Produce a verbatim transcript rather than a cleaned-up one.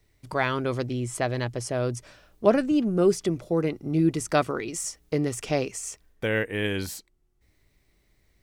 ground over these seven episodes. What are the most important new discoveries in this case? There is